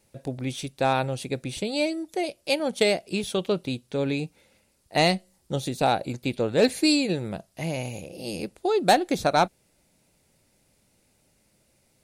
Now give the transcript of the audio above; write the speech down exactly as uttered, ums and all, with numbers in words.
pubblicità non si capisce niente e non c'è i sottotitoli, eh? Non si sa il titolo del film, eh? E poi bello che sarà